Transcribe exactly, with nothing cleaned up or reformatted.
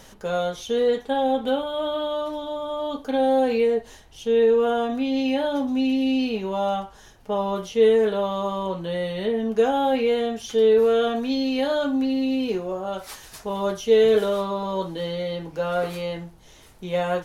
Kaszyta do kraje szyła mija miła, pod zielonym gajem szyła mija miła, pod zielonym gajem. Jak